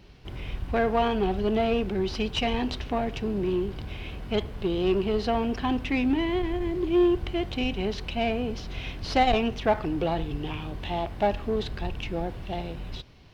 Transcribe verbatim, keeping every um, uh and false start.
where one of the neighbors he chanced for to meet. It being his own countryman, he pitied his case, saying, "Thruck and bloody now, Pat, but who's cut your face?"